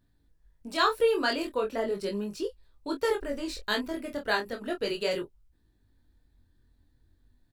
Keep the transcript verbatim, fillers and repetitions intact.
జాఫ్రీ మలేర్కోట్లాలో జన్మించి, ఉత్తరప్రదేశ్ అంతర్గత ప్రాంతంలో పెరిగారు.